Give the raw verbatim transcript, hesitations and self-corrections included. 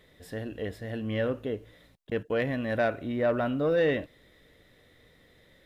Ese es el, ese es el miedo que, que puede generar. Y hablando de,